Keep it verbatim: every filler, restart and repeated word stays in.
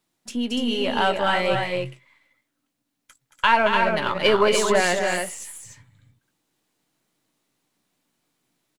T V of like, I don't even know. It was just